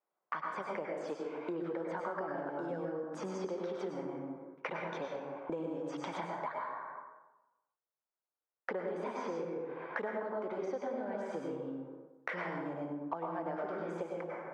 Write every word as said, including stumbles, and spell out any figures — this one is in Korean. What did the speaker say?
악착같이 일부러 적어가며 이어온 진실의 기준은 그렇게 내내 지켜졌다. 그런데 사실 그런 것들을 쏟아놓았으니 그 아이는 얼마나 후련했을까.